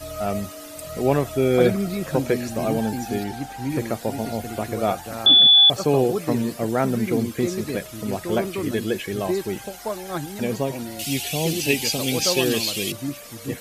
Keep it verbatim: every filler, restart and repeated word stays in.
Um, but one of the topics that I wanted to pick up off, off the back of that, I saw from a random Jordan Peterson clip from like a lecture he did literally last week, and it was like, you can't take something seriously if